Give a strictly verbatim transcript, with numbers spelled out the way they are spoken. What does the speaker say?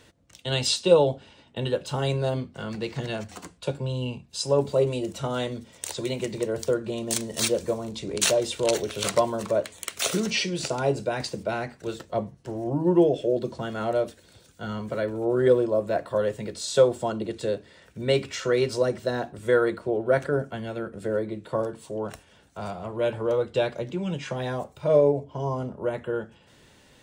And I still ended up tying them. Um, they kind of took me, slow played me to time, so we didn't get to get our third game and ended up going to a dice roll, which was a bummer. But two choose sides backs to back was a brutal hole to climb out of. Um, but I really love that card. I think it's so fun to get to make trades like that. Very cool. Wrecker, another very good card for uh, a red heroic deck. I do want to try out Poe, Han, Wrecker.